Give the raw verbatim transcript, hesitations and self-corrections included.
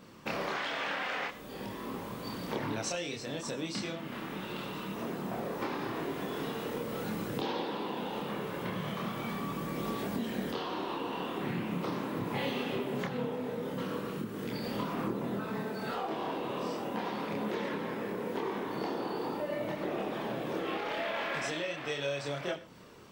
Las aigues en el servicio. Excelente lo de Sebastián.